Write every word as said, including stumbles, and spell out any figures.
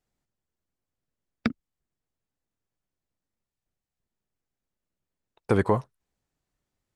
T'avais quoi?